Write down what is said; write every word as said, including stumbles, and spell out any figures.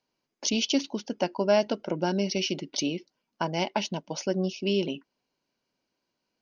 Příště zkuste takovéto problémy řešit dřív, a ne až na poslední chvíli.